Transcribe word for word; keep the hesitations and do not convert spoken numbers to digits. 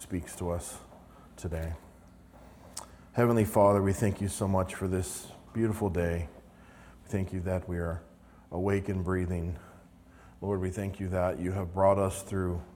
speaks to us today. Heavenly Father, we thank you so much for this beautiful day. We thank you that we are awake and breathing. Lord, we thank you that you have brought us through